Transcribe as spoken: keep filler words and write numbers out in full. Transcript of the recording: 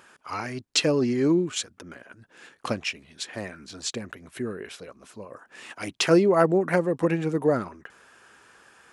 "I tell you," said the man, clenching his hands and stamping furiously on the floor, "I tell you I won't have her put into the ground."